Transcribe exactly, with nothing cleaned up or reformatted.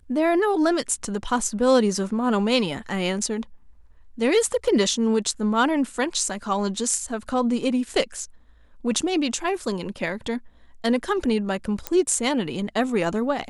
"There are no limits to the possibilities of monomania," I answered. "There is the condition which the modern French psychologists have called the idée fixe, which may be trifling in character, and accompanied by complete sanity in every other way.